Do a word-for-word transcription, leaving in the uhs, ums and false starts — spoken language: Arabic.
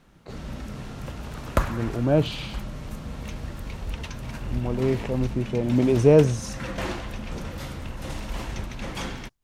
من القماش. امال ايه خامة ايه تاني؟ من الازاز.